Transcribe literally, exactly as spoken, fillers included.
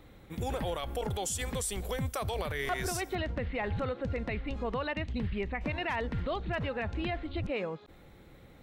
Una hora por doscientos cincuenta dólares. Aprovecha el especial, solo sesenta y cinco dólares, limpieza general, dos radiografías y chequeos.